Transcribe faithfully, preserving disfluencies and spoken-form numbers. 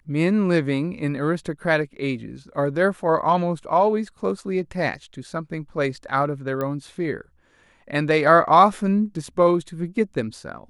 Men living in aristocratic ages are therefore almost always closely attached to something placed out of their own sphere, and they are often disposed to forget themselves.